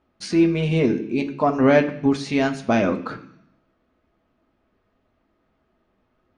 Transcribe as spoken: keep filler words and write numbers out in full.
See Mihiel in Konrad Bursian's bioc.